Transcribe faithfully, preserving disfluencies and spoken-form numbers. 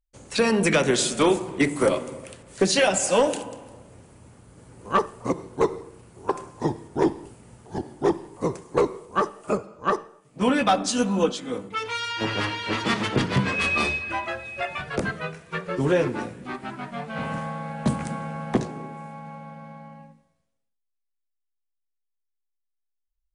트렌드가 될 수도 있고요. 그치, 아쏘? 노래 맞지, 그거 지금? 노래했네.